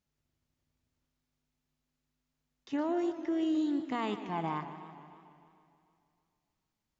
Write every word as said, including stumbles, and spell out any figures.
教育委員会から